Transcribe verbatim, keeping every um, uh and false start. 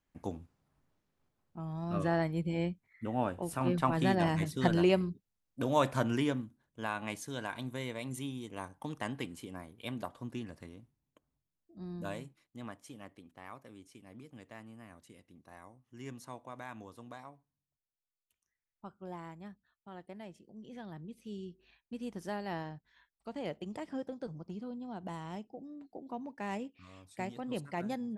cùng. Ờ, Ờ, ra là như thế. đúng rồi, Ok, xong trong hóa ra khi là ngày là xưa thần là, liêm. đúng rồi, thần Liêm là ngày xưa là anh V và anh Di là cũng tán tỉnh chị này, em đọc thông tin là thế. Ừ. Đấy, nhưng mà chị này tỉnh táo, tại vì chị này biết người ta như nào, chị này tỉnh táo. Liêm sau qua ba mùa giông bão. Hoặc là nhá, hoặc là cái này chị cũng nghĩ rằng là Missy Missy thật ra là có thể là tính cách hơi tương tự một tí thôi, nhưng mà bà ấy cũng cũng có một cái Ờ, suy cái nghĩ quan sâu điểm sắc cá đấy. nhân